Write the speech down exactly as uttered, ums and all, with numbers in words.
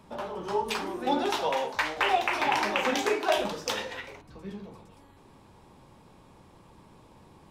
あ、でも上手。本当ですか？綺麗綺麗。それ正解なんですか？飛べるのかな？